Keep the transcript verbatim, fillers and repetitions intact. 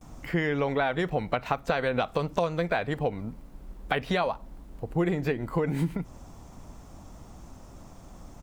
คือโรงแรมที่ผมประทับใจเป็นอันดับต้นๆตั้งแต่ที่ผมไปเที่ยวอ่ะผมพูดจริงๆคุณ